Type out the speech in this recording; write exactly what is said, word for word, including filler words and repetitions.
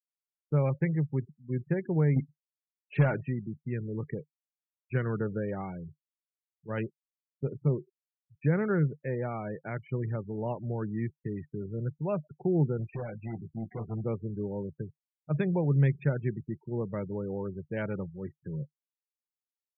So I think if we we take away ChatGPT and we look at generative A I, right? So, so generative A I actually has a lot more use cases, and it's less cool than ChatGPT because it doesn't do all the things. I think what would make ChatGPT cooler, by the way, or is if they added a voice to it.